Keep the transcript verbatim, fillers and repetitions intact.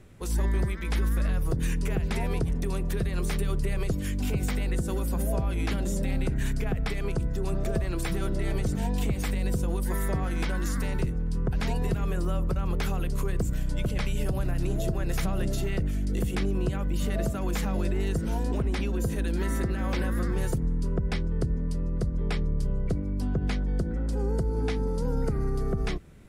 Was hoping we'd be good forever. God damn it, you're doing good and I'm still damaged. Can't stand it, so if I fall, you'd understand it. God damn it, you're doing good and I'm still damaged. Can't stand it, so if I fall, you'd understand it. I think that I'm in love, but I'ma call it quits. You can't be here when I need you, when it's all legit. If you need me, I'll be here, that's always how it is. Wanting you is hit or miss, and I'll never miss.